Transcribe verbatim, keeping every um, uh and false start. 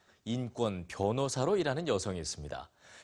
인권 변호사로 일하는 여성이 있습니다.